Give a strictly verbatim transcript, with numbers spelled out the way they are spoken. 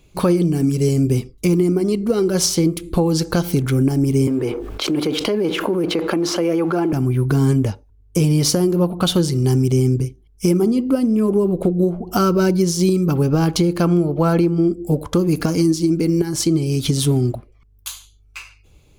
Koye Namirembe. Eno emanyiddwa nga Saint Paul's Cathedral Namirembe. Kino kye kitebe ekikulu eky'ekkanisa ya Uganda mu Uganda. Eno esangibwa ku kasozi Namirembe. Emanyiddwa nnyo olw'obukugu abaagizimba bwe baateekamu obwalimu okutobeka enzimba ennansi n'ey'ekizungu.